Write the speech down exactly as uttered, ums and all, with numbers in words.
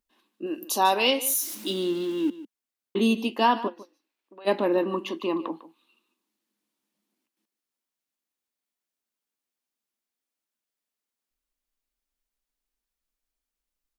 ¿sabes? Y política, pues voy a perder mucho tiempo.